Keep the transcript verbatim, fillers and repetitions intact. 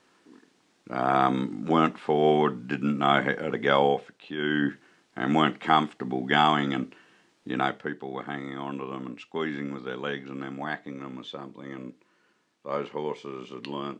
um, weren't forward, didn't know how to go off a queue, and weren't comfortable going, and you know, people were hanging onto them and squeezing with their legs and then whacking them or something, and those horses had learnt